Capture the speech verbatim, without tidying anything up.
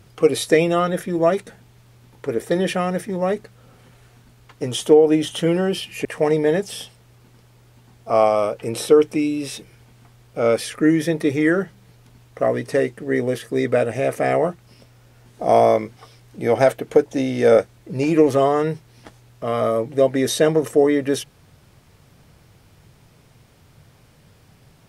put a stain on if you like, put a finish on if you like. Install these tuners, twenty minutes. Uh, insert these uh, screws into here. Probably take realistically about a half hour. Um, you'll have to put the uh, needles on. Uh, they'll be assembled for you. Just